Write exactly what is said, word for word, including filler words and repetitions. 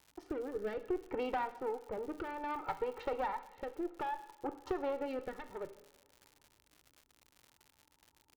रैपिड् क्रीडासु कन्दुकानाम् अपेक्षया शटल्काक् उच्चवेगयुतः भवति।